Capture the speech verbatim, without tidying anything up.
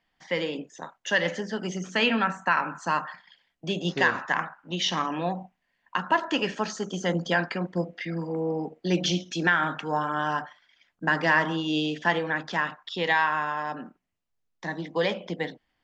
differenza, cioè nel senso che se sei in una stanza Sì, dedicata, diciamo, a parte che forse ti senti anche un po' più legittimato a magari fare una chiacchiera, tra virgolette, per